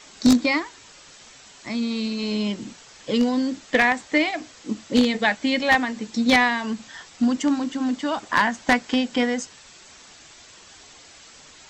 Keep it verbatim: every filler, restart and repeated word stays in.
mantequilla eh, en un traste y batir la mantequilla mucho, mucho, mucho hasta que quede